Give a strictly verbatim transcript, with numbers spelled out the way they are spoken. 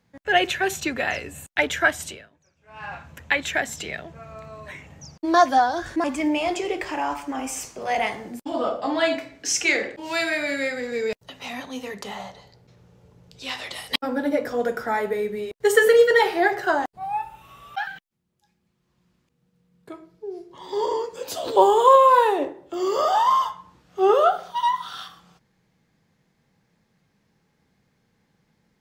But I trust you guys. I trust you. I trust you. Mother, I demand you to cut off my split ends. Hold up, I'm like scared. Wait, wait, wait, wait, wait, wait, wait. Apparently they're dead. Yeah, they're dead. I'm gonna get called a crybaby. This isn't even a haircut. That's a lot.